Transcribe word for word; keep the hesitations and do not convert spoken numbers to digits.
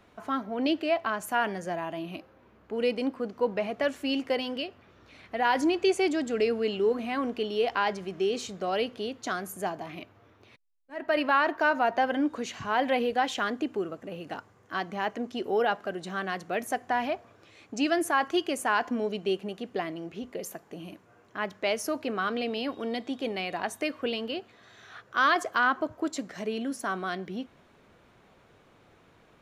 इजाफा होने के आसार नज़र आ रहे हैं। पूरे दिन खुद को बेहतर फील करेंगे। राजनीति से जो जुड़े हुए लोग हैं उनके लिए आज विदेश दौरे के चांस ज़्यादा हैं। घर परिवार का वातावरण खुशहाल रहेगा, शांतिपूर्वक रहेगा। आध्यात्म की ओर आपका रुझान आज बढ़ सकता है। जीवन साथी के साथ मूवी देखने की प्लानिंग भी कर सकते हैं। आज पैसों के मामले में उन्नति के नए रास्ते खुलेंगे। आज आप कुछ घरेलू सामान भी